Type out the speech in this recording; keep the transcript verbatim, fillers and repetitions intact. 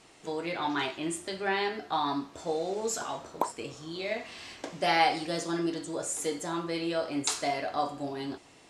voted on my Instagram um, polls. I'll post it here. That you guys wanted me to do a sit down video instead of going